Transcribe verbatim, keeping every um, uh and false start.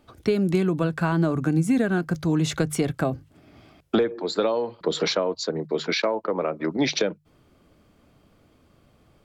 v tem delu Balkana organizirana katoliška cerkev. Lep pozdrav poslušalcem in poslušalkam Radio Ognjišče.